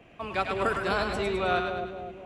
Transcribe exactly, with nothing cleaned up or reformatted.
Got the work done to uh,